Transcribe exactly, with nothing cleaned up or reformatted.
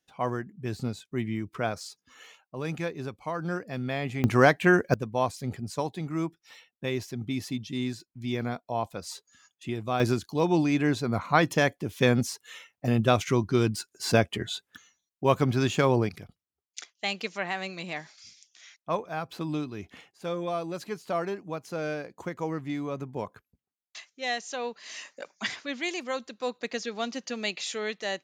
Harvard Business Review Press. Alinka is a partner and managing director at the Boston Consulting Group, based in B C G's Vienna office. She advises global leaders in the high-tech, defense, and industrial goods sectors. Welcome to the show, Alinka. Thank you for having me here. Oh, absolutely. So uh, let's get started. What's a quick overview of the book? Yeah, so we really wrote the book because we wanted to make sure that